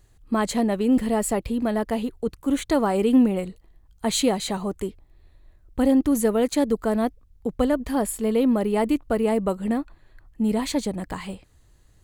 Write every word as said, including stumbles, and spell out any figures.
माझ्या नवीन घरासाठी मला काही उत्कृष्ट वायरिंग मिळेल अशी आशा होती, परंतु जवळच्या दुकानात उपलब्ध असलेले मर्यादित पर्याय बघणं निराशाजनक आहे.